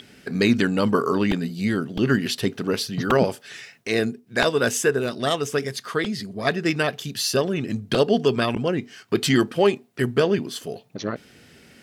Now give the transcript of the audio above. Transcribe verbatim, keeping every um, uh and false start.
made their number early in the year, literally just take the rest of the year off. And now that I said it out loud, it's like, it's crazy. Why did they not keep selling and double the amount of money? But to your point, their belly was full. That's right.